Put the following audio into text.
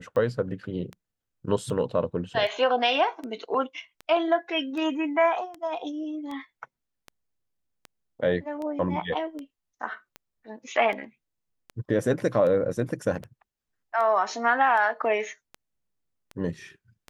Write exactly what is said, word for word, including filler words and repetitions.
مش كويس هديك فيه نص نقطة على كل سؤال. طيب في أغنية بتقول اللوك الجديد ده ايه ده ايه ده أيوة عمرو روينا دياب. قوي صح. اسألني. انت أسئلتك أسئلتك سهلة. اه عشان انا كويسة. ماشي